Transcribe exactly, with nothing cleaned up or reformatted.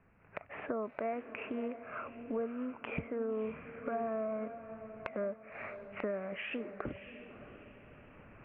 So Becky went to fed the sheep.